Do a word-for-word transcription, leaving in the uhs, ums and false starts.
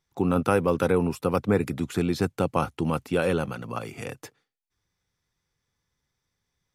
kunnan taivalta reunustavat merkitykselliset tapahtumat ja elämänvaiheet.